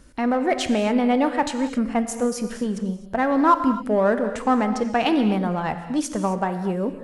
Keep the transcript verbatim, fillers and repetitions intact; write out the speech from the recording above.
I am a rich man, and I know how to recompense those who please me, but I will not be bored or tormented by any man alive, least of all by you.